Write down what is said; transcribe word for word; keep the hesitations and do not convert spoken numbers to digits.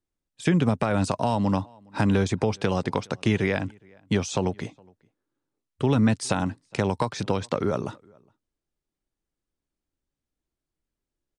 Syntymäpäivänsä aamuna hän löysi postilaatikosta kirjeen, jossa luki: "Tule metsään kello kaksitoista yöllä."